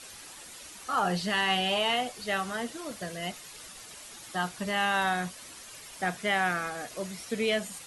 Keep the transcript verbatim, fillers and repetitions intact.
Ó, já é, já é uma ajuda, né? Dá pra, dá pra obstruir as